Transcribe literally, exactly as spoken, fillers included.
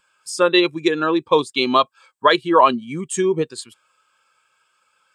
Sunday if we get an early post game up right here on YouTube. Hit the subscribe.